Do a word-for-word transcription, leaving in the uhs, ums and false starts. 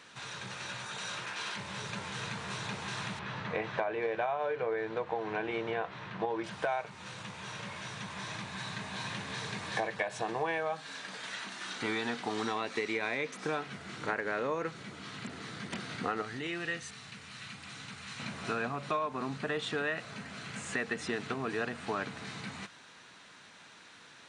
Está liberado y lo vendo con una línea Movistar. Carcasa nueva, que viene con una batería extra, cargador, manos libres. Lo dejo todo por un precio de setecientos bolívares fuertes.